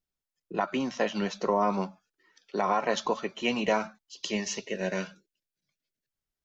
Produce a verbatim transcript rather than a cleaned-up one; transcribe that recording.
La pinza es nuestro amo, la garra escoge quién irá y quién se quedará.